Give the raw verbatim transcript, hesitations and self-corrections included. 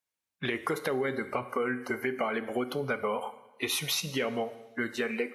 Les Costaouët de Paimpol devaient parler breton d'abord, et subsidiairement le dialecte